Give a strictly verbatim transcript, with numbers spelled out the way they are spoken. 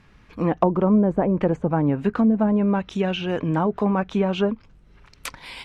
ogromne zainteresowanie wykonywaniem makijaży, nauką makijaży.